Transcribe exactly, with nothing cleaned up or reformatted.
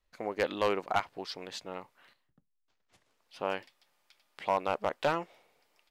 and we'll get a load of apples from this now. So plant that back down.